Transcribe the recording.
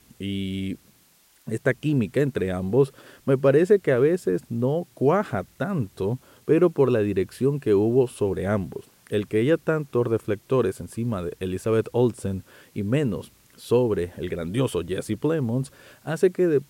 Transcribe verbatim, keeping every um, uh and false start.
Y esta química entre ambos me parece que a veces no cuaja tanto, pero por la dirección que hubo sobre ambos. El que haya tantos reflectores encima de Elizabeth Olsen y menos sobre el grandioso Jesse Plemons hace que de